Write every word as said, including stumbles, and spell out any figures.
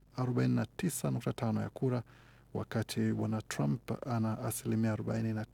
arobaini na tisa nukta tano ya kura, wakati bwana Trump ana asilimia arobaini na